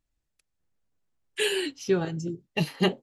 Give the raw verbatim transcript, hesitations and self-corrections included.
洗碗机。